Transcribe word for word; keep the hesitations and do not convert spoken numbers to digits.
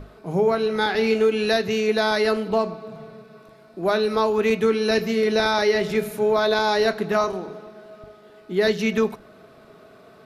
هو المعين الذي لا ينضب، والمورد الذي لا يجف ولا يكدر، يجد